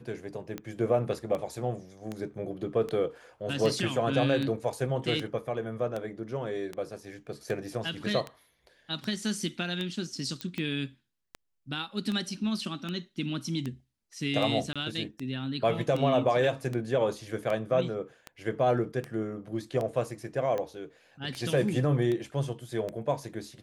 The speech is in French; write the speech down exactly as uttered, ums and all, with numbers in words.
je vais tenter plus de vannes parce que bah, forcément, vous, vous vous êtes mon groupe de potes, euh, on se Ah, c'est voit que sûr. sur Internet, Euh, donc forcément, tu vois, je vais et pas faire les mêmes vannes avec d'autres gens et bah, ça, c'est juste parce que c'est la distance qui fait ça. après, après ça, c'est pas la même chose. C'est surtout que, bah, automatiquement, sur Internet, t'es moins timide. C'est, ça Carrément, va aussi. avec. T'es derrière un Bah, puis écran, t'as moins la t'es, tu barrière, tu sais, de dire euh, si je veux faire une vanne, oui. euh, je vais pas le peut-être le brusquer en face, et cetera. Alors, c'est- et Ah, puis tu c'est t'en ça. Et puis fous. non, mais je pense surtout, c'est on compare, c'est que si